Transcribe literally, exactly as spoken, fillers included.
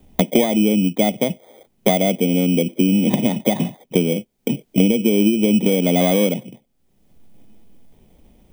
acuario en mi casa para tener un delfín acá. Tendré que vivir dentro de la lavadora.